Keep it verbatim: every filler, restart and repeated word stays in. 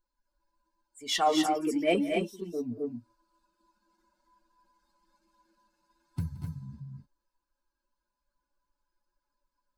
Sie schauen sich gemächlich um.